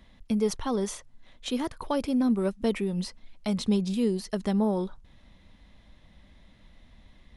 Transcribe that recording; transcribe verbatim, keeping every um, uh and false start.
In this palace she had quite a number of bedrooms, and made use of them all.